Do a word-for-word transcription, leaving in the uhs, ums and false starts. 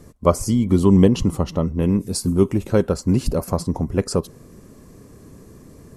Was Sie gesunden Menschenverstand nennen, ist in Wirklichkeit das Nichterfassen komplexer